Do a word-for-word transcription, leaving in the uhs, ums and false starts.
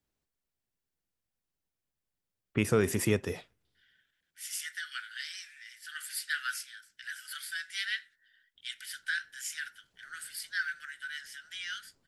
Piso diecisiete. diecisiete, bueno, ahí eh, son oficinas vacías. El ascensor se detiene y el piso está desierto. En una oficina ven monitores encendidos